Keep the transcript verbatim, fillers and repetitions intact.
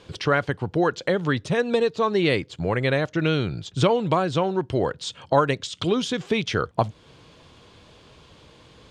With traffic reports every ten minutes on the eights, morning and afternoons. Zone by zone reports are an exclusive feature of